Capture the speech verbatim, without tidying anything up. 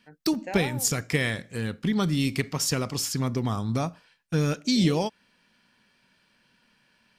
Tu Ciao. pensa che, eh, prima di che passi alla prossima domanda, eh, io...